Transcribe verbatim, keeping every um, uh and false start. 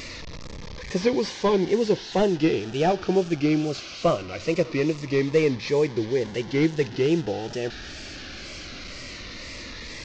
Because it was fun. It was a fun game. The outcome of the game was fun. I think at the end of the game, they enjoyed the win. They gave the game ball to